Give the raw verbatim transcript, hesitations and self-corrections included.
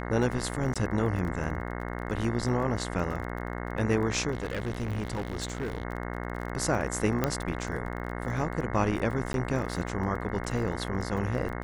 None of his friends had known him then, but he was an honest fellow, and they were sure that everything he told was true. Besides, they must be true, for how could a body ever think out such remarkable tales from his own head?